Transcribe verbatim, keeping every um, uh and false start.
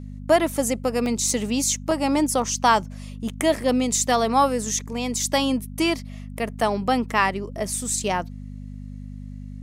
Para fazer pagamentos de serviços, pagamentos ao Estado e carregamentos de telemóveis, os clientes têm de ter cartão bancário associado.